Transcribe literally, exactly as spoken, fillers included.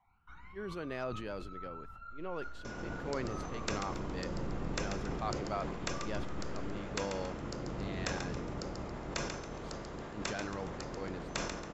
Here's an analogy I was going to go with. You know, like, so Bitcoin has taken off a bit. You know, they're talking about the E T Fs become legal, and in general, Bitcoin is